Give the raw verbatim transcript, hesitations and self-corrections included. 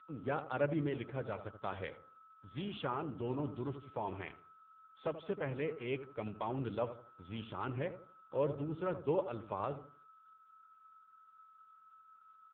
یا عربی میں لکھا جا سکتا ہے۔ ذی شان دونوں درست فارم ہیں۔ سب سے پہلے ایک کمپاؤنڈ لفظ ذی شان ہے اور دوسرا دو الفاظ